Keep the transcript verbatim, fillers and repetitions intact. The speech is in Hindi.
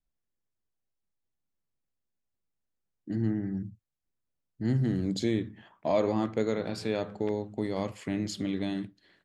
हम्म हम्म हम्म, जी। और वहाँ पे अगर ऐसे आपको कोई और फ्रेंड्स मिल गए